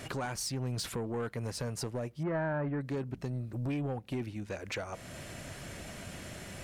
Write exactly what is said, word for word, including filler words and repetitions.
glass ceilings for work in the sense of like, yeah, you're good, but then we won't give you that job.